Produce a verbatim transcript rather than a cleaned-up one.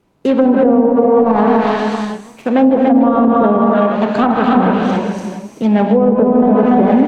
Even though I have tremendous amount of accomplishments in the world of medicine,